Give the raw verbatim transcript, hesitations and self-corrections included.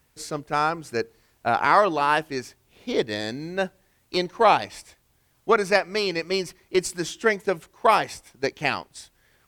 sometimes that uh, our life is hidden in Christ. What does that mean? It means it's the strength of Christ that counts.